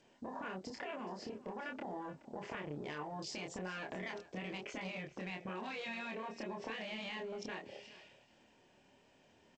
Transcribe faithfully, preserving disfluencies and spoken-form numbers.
Vad skönt det skulle vara att slippa hålla på och färga och se sina rötter växa ut. Du vet man, oj oj oj, då måste jag gå och färga igen och sådär.